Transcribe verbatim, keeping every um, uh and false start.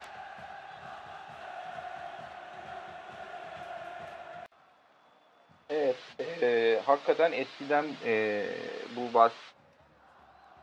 Evet, e, hakikaten eskiden e, bu bas